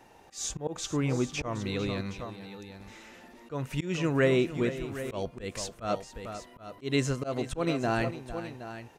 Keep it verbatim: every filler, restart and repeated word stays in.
Smokescreen with Charmeleon. Confusion Ray with Vulpix, but it is a level twenty-nine.